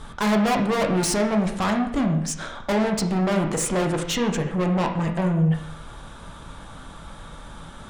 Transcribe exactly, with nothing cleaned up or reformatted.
I had not brought you so many fine things, only to be made the slave of children who are not my own.